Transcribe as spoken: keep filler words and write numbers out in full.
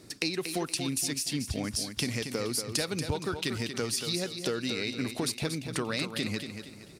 eight of fourteen, sixteen points, can hit those. Devin Booker can hit those. He had thirty-eight. And, of course, Kevin Durant can hit